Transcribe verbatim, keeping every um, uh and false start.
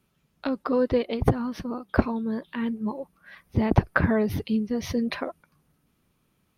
Agouti is also a common animal that occurs in the center.